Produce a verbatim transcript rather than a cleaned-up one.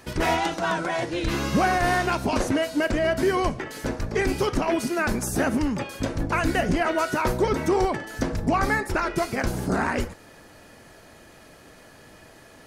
Never ready. When I first make my debut in two thousand seven, and they hear what I could do, women start to get fright.